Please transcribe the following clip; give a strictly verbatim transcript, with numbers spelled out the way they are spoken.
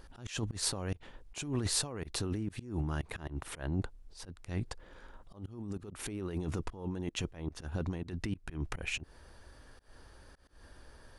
"I shall be sorry, truly sorry, to leave you, my kind friend," said Kate, on whom the good feeling of the poor miniature painter had made a deep impression.